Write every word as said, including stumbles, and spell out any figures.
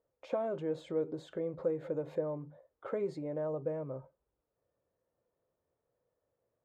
Childress wrote the screenplay for the film "Crazy in Alabama".